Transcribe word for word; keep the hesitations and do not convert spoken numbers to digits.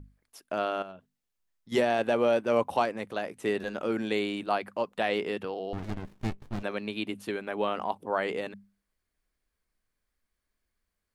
uh, yeah, they were they were quite neglected and only like updated or they were needed to, and they weren't operating.